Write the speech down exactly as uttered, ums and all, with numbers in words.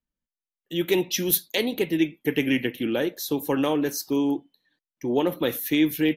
You can choose any category, category that you like. So for now, let's go to one of my favorite